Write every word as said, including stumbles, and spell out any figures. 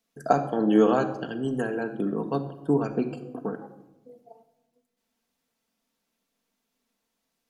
Apendura termine à la de l'Europe Tour avec points.